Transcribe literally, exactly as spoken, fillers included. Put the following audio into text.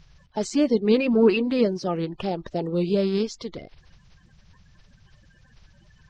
I see that many more Indians are in camp than were here yesterday.